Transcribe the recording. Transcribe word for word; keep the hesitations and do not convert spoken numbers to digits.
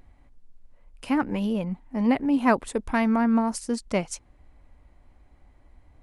Count me in, and let me help to pay my master's debt.